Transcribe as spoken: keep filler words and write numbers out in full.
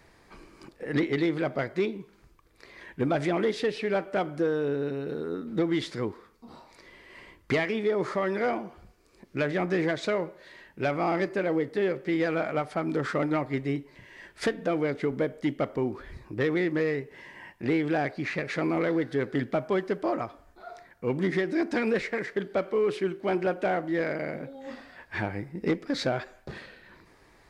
les livres la partie, le m'avions laissé sur la table de, de bistrot. Puis arrivé au Chaudron, l'avion déjà sort, l'avant arrêté la voiture, puis il y a la, la femme de Chaudron qui dit « Faites dans la voiture, ben petit papou. » Ben oui, mais les là qui cherchent dans la voiture, puis le papa n'était pas là. Obligé de retourner chercher le papou sur le coin de la table. Euh... Ah, et pas ça.